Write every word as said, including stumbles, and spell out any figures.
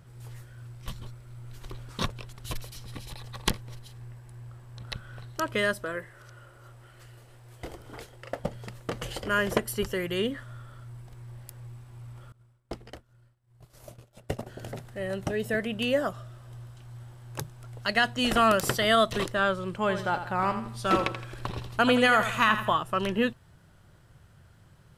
Okay, that's better. nine sixty-three D. And three thirty D L. I got these on a sale at three thousand toys dot com, so, I mean, they were half off. I mean, who...